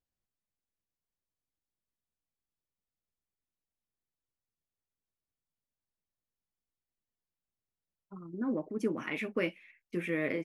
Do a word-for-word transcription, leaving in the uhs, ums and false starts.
啊，那我估计我还是会就是